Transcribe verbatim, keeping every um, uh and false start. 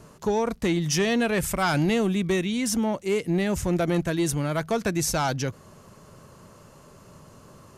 Corte il genere fra neoliberismo e neofondamentalismo, una raccolta di saggi.